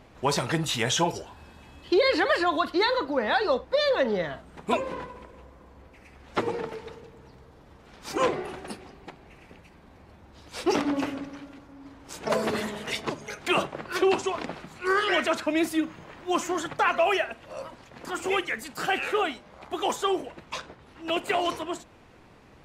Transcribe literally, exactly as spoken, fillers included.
我想跟你体验生活。体验什么生活？体验个鬼啊！有病啊你！嗯 哥，听我说，我叫程明星，我叔是大导演，他说我演技太刻意，不够生活，能教我怎么？